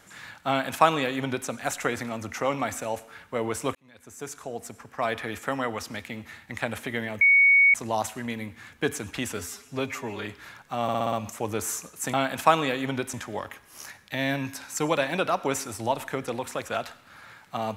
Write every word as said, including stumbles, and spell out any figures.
Uh, and finally, I even did some S-tracing on the drone myself, where I was looking at the syscalls the proprietary firmware was making and kind of figuring out the last remaining bits and pieces, literally, um, for this thing. Uh, and finally, I even did some to work. And so what I ended up with is a lot of code that looks like that. Uh,